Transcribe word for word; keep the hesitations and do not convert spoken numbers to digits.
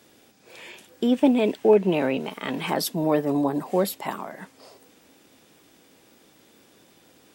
Even an ordinary man has more than one horsepower.